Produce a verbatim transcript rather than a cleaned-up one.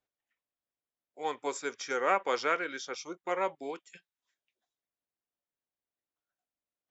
Он послевчера пожарили шашлык по работе.